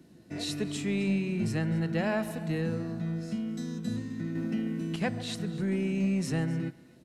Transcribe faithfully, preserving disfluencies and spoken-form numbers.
Catch the trees and the daffodils, catch the breeze and